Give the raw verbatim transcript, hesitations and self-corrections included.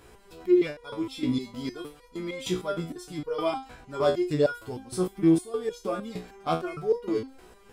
переобучение гидов, имеющих водительские права, на водителей автобусов, при условии, что они отработают